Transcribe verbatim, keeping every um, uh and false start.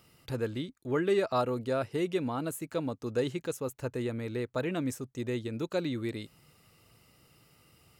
ಪಾಠದಲ್ಲಿ ಒಳ್ಳೆಯ ಆರೋಗ್ಯ ಹೇಗೆ ಮಾನಸಿಕ ಮತ್ತು ದೈಹಿಕ ಸ್ವಸ್ಥತೆಯ ಮೇಲೆ ಪರಿಣಮಿಸುತ್ತಿದೆ ಎಂದು ಕಲಿಯುವಿರಿ.